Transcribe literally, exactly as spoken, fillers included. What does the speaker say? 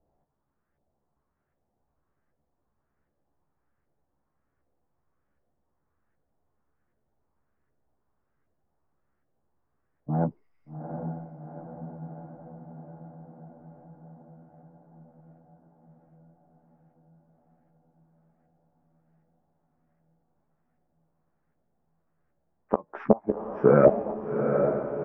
تمام. طب تسمح لي بس